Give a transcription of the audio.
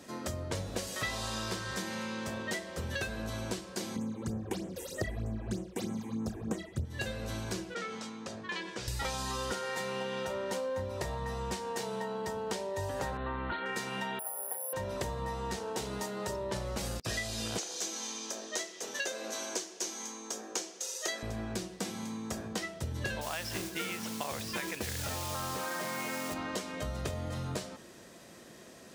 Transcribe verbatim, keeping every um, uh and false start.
These are secondary.